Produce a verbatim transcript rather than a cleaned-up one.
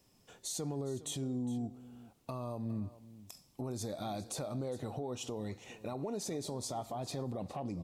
similar to, um, what is it, uh, to American Horror Story. And I want to say it's on Sci-Fi Channel, but I'm probably